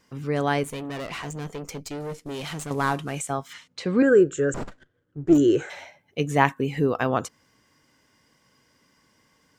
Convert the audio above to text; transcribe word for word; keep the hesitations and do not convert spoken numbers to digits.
realizing that it has nothing to do with me has allowed myself to really just be exactly who I want to be.